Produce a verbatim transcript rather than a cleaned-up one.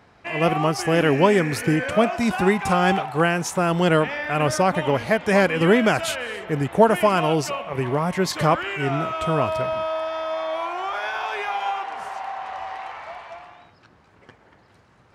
eleven months later, Williams, the twenty-three time Grand Slam winner, and Osaka go head-to-head in the rematch in the quarterfinals of the Rogers Cup in Toronto.